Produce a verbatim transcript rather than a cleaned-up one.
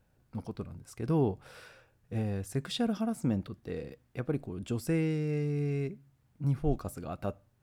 のことなんですけど、えー、セクシャルハラスメントってやっぱりこう女性にフォーカスが当たっ